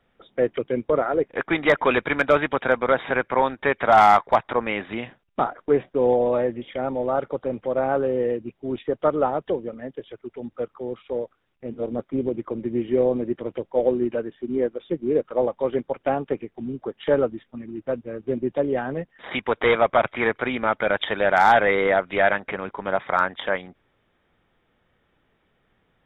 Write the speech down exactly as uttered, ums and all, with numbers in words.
aspetto temporale. E quindi ecco, le prime dosi potrebbero essere pronte tra quattro mesi? Ma questo è, diciamo, l'arco temporale di cui si è parlato. Ovviamente c'è tutto un percorso normativo di condivisione di protocolli da definire e da seguire, però la cosa importante è che comunque c'è la disponibilità delle aziende italiane. Si poteva partire prima per accelerare e avviare anche noi come la Francia in